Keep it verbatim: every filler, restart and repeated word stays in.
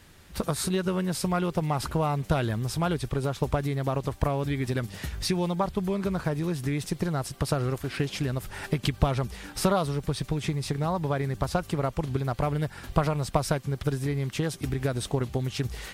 Следование самолета Москва-Анталия. На самолете произошло падение оборотов правого двигателя. Всего на борту Боинга находилось двести тринадцать пассажиров и шесть членов экипажа. Сразу же после получения сигнала об аварийной посадке в аэропорт были направлены пожарно-спасательные подразделения МЧС и бригады скорой помощи.